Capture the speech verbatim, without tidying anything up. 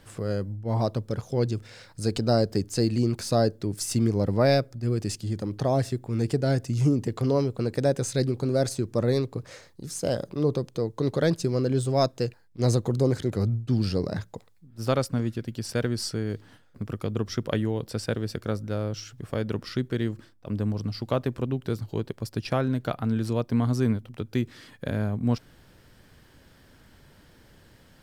багато переходів, закидаєте цей лінк сайту в SimilarWeb, дивитесь, скільки там трафіку, накидаєте юніт економіку, накидаєте середню конверсію по ринку і все. Ну, тобто конкурентів аналізувати на закордонних ринках дуже легко. Зараз навіть є такі сервіси, наприклад, Dropship точка ай о, це сервіс якраз для Shopify дропшиперів, там, де можна шукати продукти, знаходити постачальника, аналізувати магазини. Тобто ти е, можеш